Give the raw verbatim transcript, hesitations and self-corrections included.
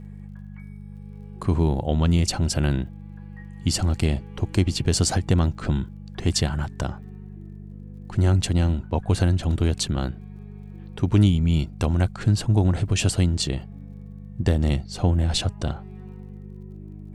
그 후 어머니의 장사는 이상하게 도깨비집에서 살 때만큼 되지 않았다. 그냥저냥 먹고 사는 정도였지만 두 분이 이미 너무나 큰 성공을 해보셔서인지 내내 서운해하셨다.